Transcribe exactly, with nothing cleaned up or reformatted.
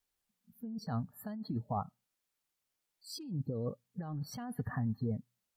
分享三句话：信德让瞎子看见，